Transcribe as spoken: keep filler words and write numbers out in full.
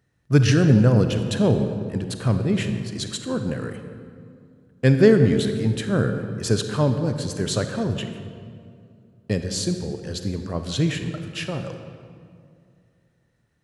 The German knowledge of tone and its combinations is extraordinary. And their music, in turn, is as complex as their psychology, and as simple as the improvisation of a child.